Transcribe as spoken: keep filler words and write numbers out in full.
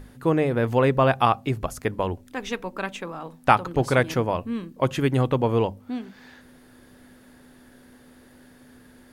výkony ve volejbale a i v basketbalu. Takže pokračoval. Tak, pokračoval. Hmm. Očividně ho to bavilo. Hmm.